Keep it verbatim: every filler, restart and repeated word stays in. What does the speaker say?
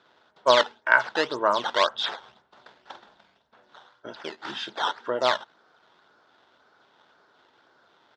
but after the round starts, I think you should spread out.